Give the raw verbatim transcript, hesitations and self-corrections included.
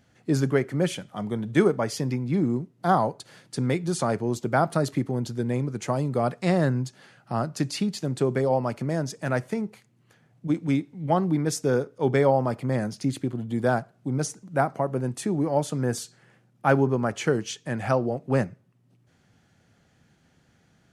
is the Great Commission. I'm going to do it by sending you out to make disciples, to baptize people into the name of the triune God, and uh, to teach them to obey all my commands. And I think we, we one, we miss the obey all my commands, teach people to do that. We miss that part, but then two, we also miss I will build my church and hell won't win.